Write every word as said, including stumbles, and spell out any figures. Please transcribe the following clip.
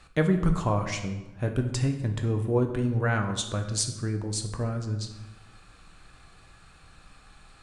Every precaution had been taken to avoid being roused by disagreeable surprises.